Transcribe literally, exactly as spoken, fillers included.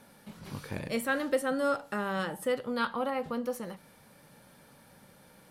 Okay. Están empezando a hacer una hora de cuentos en la...